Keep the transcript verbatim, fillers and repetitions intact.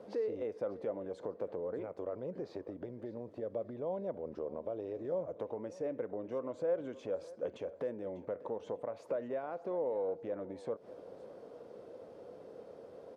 Sì. E salutiamo gli ascoltatori. Naturalmente siete i benvenuti a Babilonia, buongiorno Valerio. Esatto, come sempre, buongiorno Sergio, ci, ci attende un percorso frastagliato, pieno di sorprese.